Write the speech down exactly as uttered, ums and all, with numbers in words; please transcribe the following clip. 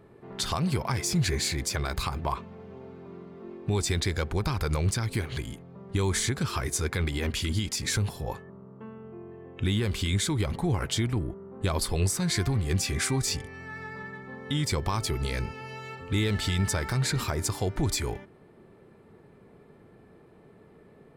常有爱心人士前来探望。目前这个不大的农家院里有十个孩子跟李艳萍一起生活。李艳萍收养孤儿之路要从三十多年前说起。一九八九年，李艳萍在刚生孩子后不久，